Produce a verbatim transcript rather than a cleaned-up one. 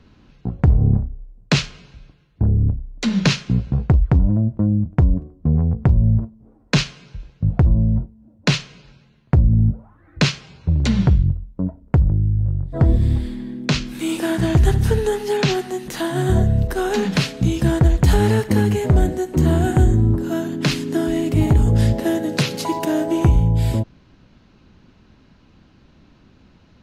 네가 날 나쁜 남자를 만든단 걸, 네가 날 타락하게 만든단 걸, 너에게로 가는 죄책감이